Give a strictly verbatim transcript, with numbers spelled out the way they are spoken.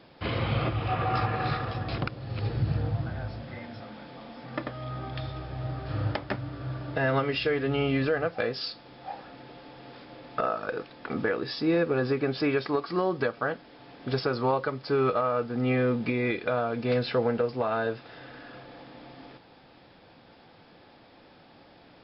And let me show you the new user interface. Uh, you can barely see it, but as you can see, it just looks a little different. It just says welcome to uh, the new ga uh, games for Windows Live.